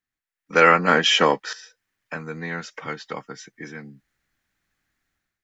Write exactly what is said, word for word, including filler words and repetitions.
There are no shops and the nearest post office is in